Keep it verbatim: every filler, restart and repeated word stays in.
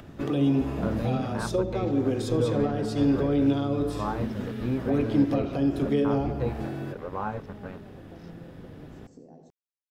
Playing uh, soccer, we were socializing, going out, working part-time together.